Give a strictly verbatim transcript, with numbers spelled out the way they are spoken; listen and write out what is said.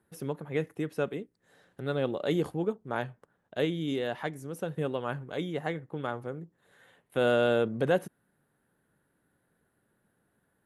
نفسي مواقف حاجات كتير بسبب ايه؟ ان انا يلا اي خروجه معاهم، اي حجز مثلا يلا معاهم، اي حاجه تكون معاهم، فاهمني؟ فبدات